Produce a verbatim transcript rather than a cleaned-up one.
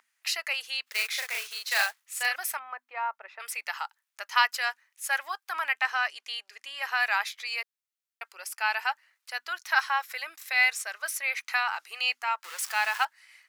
प्रेक्षकैः प्रेक्षकैः च सर्वसम्मत्या प्रशंसितः तथा च सर्वोत्तमनटः इति द्वितीयः राष्ट्रीयपुरस्कारः, चतुर्थः फिल्मफेयर सर्वश्रेष्ठ अभिनेता पुरस्कारः,